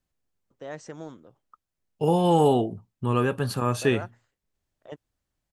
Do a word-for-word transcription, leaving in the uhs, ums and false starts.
a ese mundo, Oh, no lo había pensado así. ¿verdad?